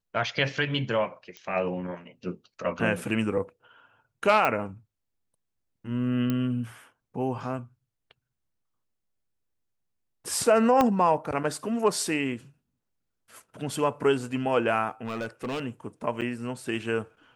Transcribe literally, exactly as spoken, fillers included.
Acho que é frame drop que fala o nome do É, problema. frame drop. Cara, hum, porra. Isso é normal, cara, mas como você conseguiu a proeza de molhar um eletrônico, talvez não seja